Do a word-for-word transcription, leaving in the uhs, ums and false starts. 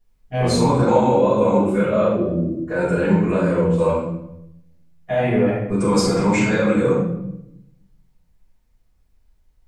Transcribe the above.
بس ايوه، هما كانوا هما وبعض وعملوا فرقة وكانت أغانيهم كلها حلوة بصراحة. ايوه، أيوة. انت ما سمعت لهمش حاجة قبل كده؟